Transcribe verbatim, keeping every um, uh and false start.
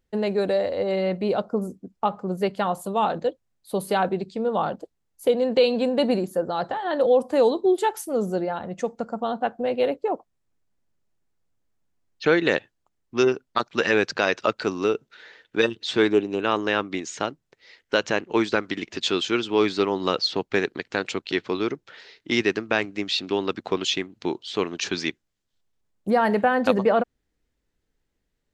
göre e, bir akıl aklı zekası vardır. Sosyal birikimi vardır. Senin denginde biri ise zaten hani orta yolu bulacaksınızdır yani. Çok da kafana takmaya gerek yok. Şöyle, aklı, aklı evet gayet akıllı ve söylenileni anlayan bir insan. Zaten o yüzden birlikte çalışıyoruz ve o yüzden onunla sohbet etmekten çok keyif alıyorum. İyi dedim, ben gideyim şimdi onunla bir konuşayım, bu sorunu çözeyim. Yani bence de Tamam. bir ara